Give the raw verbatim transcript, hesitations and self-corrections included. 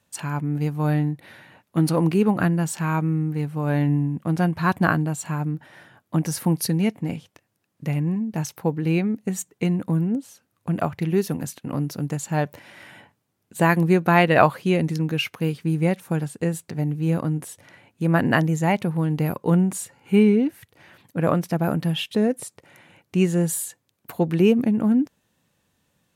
haben. Wir wollen unsere Umgebung anders haben. Wir wollen unseren Partner anders haben. Und es funktioniert nicht. Denn das Problem ist in uns und auch die Lösung ist in uns. Und deshalb sagen wir beide auch hier in diesem Gespräch, wie wertvoll das ist, wenn wir uns jemanden an die Seite holen, der uns hilft oder uns dabei unterstützt, dieses Problem in uns